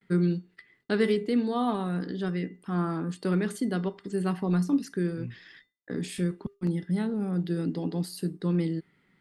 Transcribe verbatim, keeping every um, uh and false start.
Hem, la vérité, moi, heu, j'avais enfin, je te remercie d'abord pour ces informations parce que, Mmh. heu, je connais rien de dans dans ce domaine